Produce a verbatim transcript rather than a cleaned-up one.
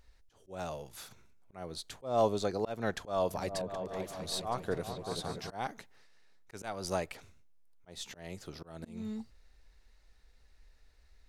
twelve. When I was twelve, it was like eleven or twelve, I took a break from soccer to focus on track because that was like my strength was running. Mm-hmm.